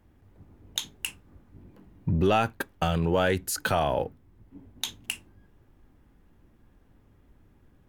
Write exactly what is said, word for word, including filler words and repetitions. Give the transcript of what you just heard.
Black and white cow.